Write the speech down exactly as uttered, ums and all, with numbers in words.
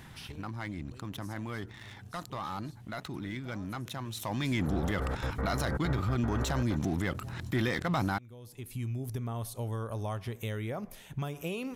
Năm hai nghìn không trăm hai mươi, các tòa án đã thụ lý gần năm trăm sáu mươi nghìn vụ việc, đã giải quyết được hơn bốn trăm nghìn vụ việc. Tỷ lệ các bản án